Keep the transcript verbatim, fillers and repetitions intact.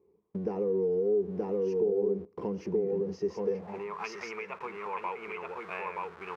that are all that are scoring, contributing, assisting. And you made that point before about you know